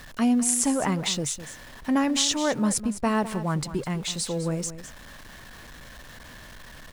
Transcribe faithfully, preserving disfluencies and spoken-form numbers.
I am so anxious, and I am sure it must be bad for one to be anxious always.